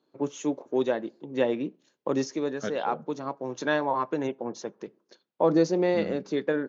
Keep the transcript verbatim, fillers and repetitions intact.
कुछ चूक हो जा रही जाएगी और जिसकी वजह से अच्छा। आपको जहाँ पहुँचना है वहाँ पे नहीं पहुँच सकते। और जैसे मैं हुँ। थिएटर